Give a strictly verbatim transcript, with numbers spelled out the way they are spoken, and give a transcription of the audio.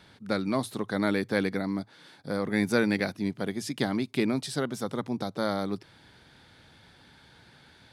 dal nostro canale Telegram, eh, Organizzare Negati mi pare che si chiami, che non ci sarebbe stata la puntata lo...